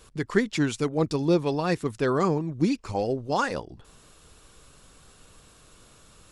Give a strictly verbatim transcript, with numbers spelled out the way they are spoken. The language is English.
The creatures that want to live a life of their own we call wild.